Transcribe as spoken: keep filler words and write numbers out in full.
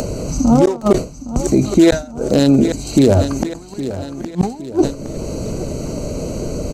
Oh. Here and here.